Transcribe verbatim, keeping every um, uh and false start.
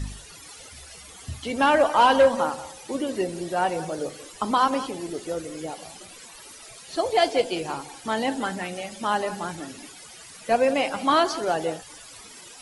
ဒီမှာတော့အားလုံးဟာပုထုဇဉ်လူသားတွေမဟုတ်လို့အမှားမရှိဘူးလို့ပြောလို့မရပါဘူးဆုံးဖြတ်ချက်တွေဟာမှန်လဲမှန်နိုင်တယ်မှားလဲမှားနိုင်တယ်ဒါပေမဲ့အမှားဆိုတာလဲ